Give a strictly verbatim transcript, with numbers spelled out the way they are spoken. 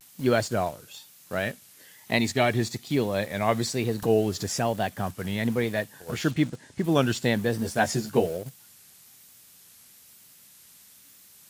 U S dollars, right? And he's got his tequila, and obviously his goal is to sell that company. Anybody that, I'm sure people people understand business, that's his goal.